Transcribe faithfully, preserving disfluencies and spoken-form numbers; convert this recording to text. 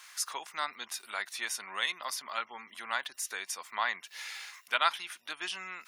Covenant mit Like Tears in Rain aus dem Album United States of Mind. Danach lief Division